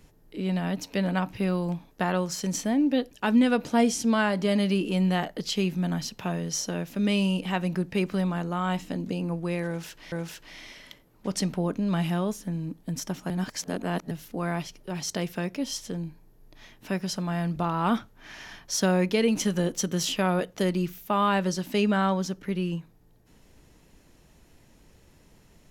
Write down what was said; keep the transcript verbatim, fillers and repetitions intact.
you know, it's been an uphill battle since then, but I've never placed my identity in that achievement, I suppose. So for me, having good people in my life and being aware of, of what's important, my health and, and stuff like that, that, that of where I, I stay focused and focus on my own bar. So getting to the to the show at thirty-five as a female was a pretty